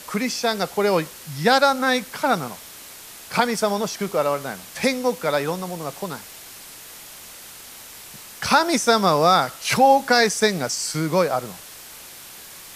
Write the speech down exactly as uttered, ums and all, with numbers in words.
クリスチャンがこれをやらないからなの。神様の祝福が現れないの。天国からいろんなものが来ない。神様は境界線がすごいあるの。